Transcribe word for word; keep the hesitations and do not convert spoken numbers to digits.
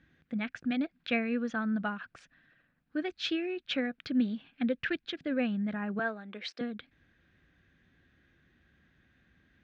The next minute Jerry was on the box, with a cheery chirrup to me and a twitch of the rein that I well understood.